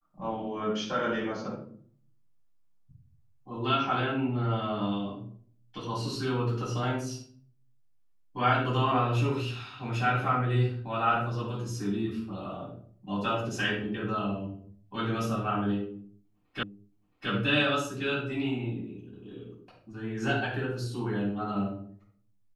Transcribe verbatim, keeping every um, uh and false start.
او بتشتغل ايه مثلا؟ والله حاليا آه، تخصصي هو داتا ساينس، وقاعد بدور على شغل ومش عارف اعمل ايه ولا عارف اظبط السي في. فلو تعرف تساعدني كده، قول لي مثلا اعمل ايه كبداية بس كده، اديني زي زقة كده في السوق، يعني انا